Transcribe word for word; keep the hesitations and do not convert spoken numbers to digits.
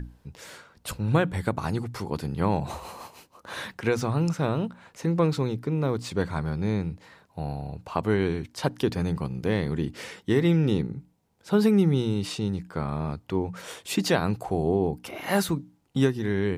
정말 배가 많이 고프거든요. 그래서 항상 생방송이 끝나고 집에 가면은 어, 밥을 찾게 되는 건데, 우리 예림님, 선생님이시니까 또 쉬지 않고 계속 이야기를